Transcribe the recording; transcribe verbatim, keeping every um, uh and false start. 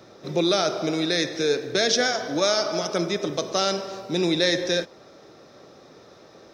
بلات من ولاية باجة ومعتمدية البطان من ولاية